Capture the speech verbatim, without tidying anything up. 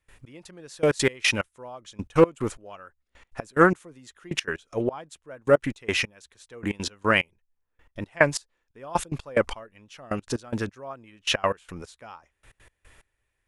The intimate association of frogs and toads with water has earned for these creatures a widespread reputation as custodians of rain, and hence they often play a part in charms designed to draw needed showers from the sky.